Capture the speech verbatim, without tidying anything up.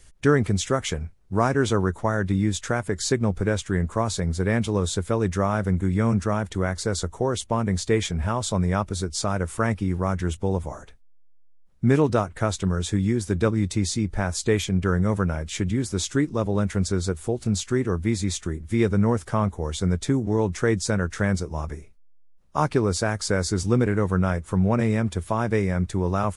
During construction, riders are required to use traffic signal pedestrian crossings at Angelo Cifelli Drive and Guyon Drive to access a corresponding station house on the opposite side of Frank E. Rogers Boulevard. Middle. Customers who use the W T C Path station during overnight should use the street-level entrances at Fulton Street or Vesey Street via the North Concourse in the two World Trade Center transit lobby. Oculus access is limited overnight from one a m to five a m to allow